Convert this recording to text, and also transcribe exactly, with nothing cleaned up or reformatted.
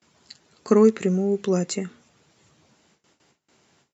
крой прямого платья